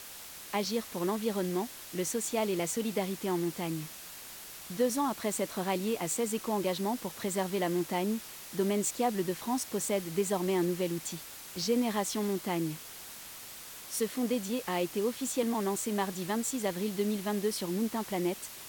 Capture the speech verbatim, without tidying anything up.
Agir pour l'environnement, le social et la solidarité en montagne. Deux ans après s'être rallié à seize éco-engagements pour préserver la montagne, Domaine Skiable de France possède désormais un nouvel outil. Génération Montagne. Ce fonds dédié a été officiellement lancé mardi vingt-six avril deux mille vingt-deux sur Mountain Planet,